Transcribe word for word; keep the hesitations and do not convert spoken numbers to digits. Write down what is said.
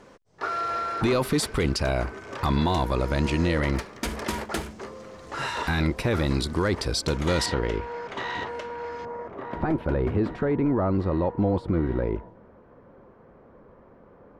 The office printer, a marvel of engineering, and Kevin's greatest adversary. Thankfully, his trading runs a lot more smoothly.